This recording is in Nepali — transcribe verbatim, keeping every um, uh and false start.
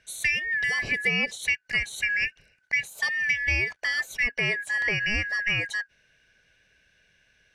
सन् दुई हजार सतासीले पश्चिम बङ्गाल पाँचवटा जिल्लामा हुनेछ।